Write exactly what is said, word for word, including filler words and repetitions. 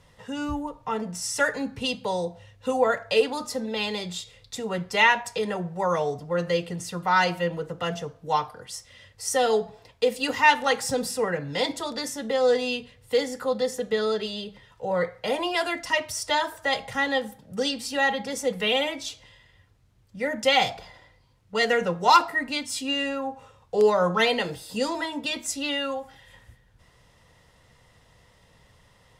who, on certain people who are able to manage to adapt in a world where they can survive in with a bunch of walkers. So if you have like some sort of mental disability, physical disability, or any other type stuff that kind of leaves you at a disadvantage, you're dead. Whether the walker gets you or a random human gets you.